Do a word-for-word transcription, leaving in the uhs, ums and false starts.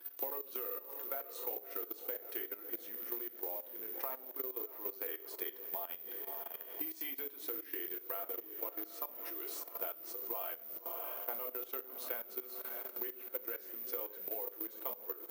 For observe, to that sculpture the spectator is usually brought in a tranquil or prosaic state of mind. He sees it associated rather with what is sumptuous than sublime, and under circumstances which address themselves more to his comfort